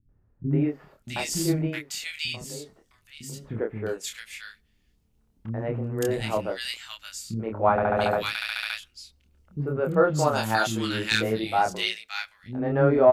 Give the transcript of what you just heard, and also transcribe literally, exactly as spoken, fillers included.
These, These activities, activities are based in Scripture, in Scripture, and they can really, they help, can us really help us make wise decisions. So the first so one I have for you is daily Bible reading. And I know you all